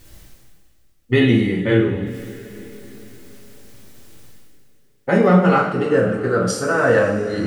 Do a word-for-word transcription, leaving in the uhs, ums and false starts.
بيلي حلو. ايوه يا عم، لعبت بيلي قبل كده، بس انا يعني